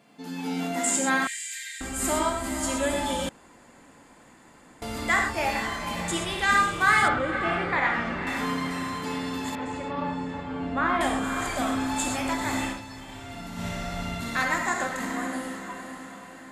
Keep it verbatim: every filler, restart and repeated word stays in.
私はそう自分に。だって君が前を向いているから。私も前を向くと決めたから。あなたと共に